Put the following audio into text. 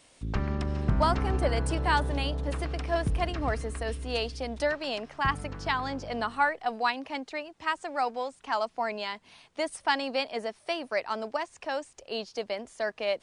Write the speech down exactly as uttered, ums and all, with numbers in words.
Welcome to the two thousand eight Pacific Coast Cutting Horse Association Derby and Classic Challenge in the heart of wine country, Paso Robles, California. This fun event is a favorite on the West Coast aged event circuit.